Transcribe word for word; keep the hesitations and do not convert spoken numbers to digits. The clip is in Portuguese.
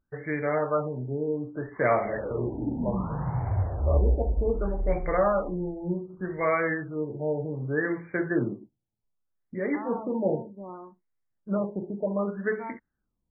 virar, vai render especial, né? A única coisa que eu vou comprar um que vai render o C D I. E aí ah, você monta. Não, você fica mais diversificado.